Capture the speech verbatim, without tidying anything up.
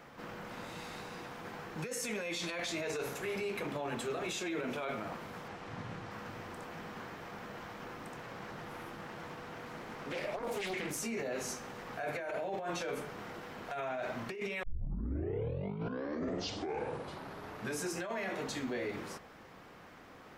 This simulation actually has a three D component to it. Let me show you what I'm talking about. Okay, hopefully you can see this. I've got a whole bunch of uh, big amplitude. This is no amplitude waves.